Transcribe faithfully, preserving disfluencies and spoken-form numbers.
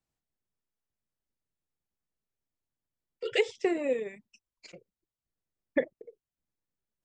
Richtig.